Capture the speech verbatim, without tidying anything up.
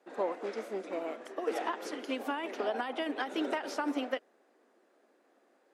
Important, isn't it? Oh, it's absolutely vital, and I don't. I think that's something that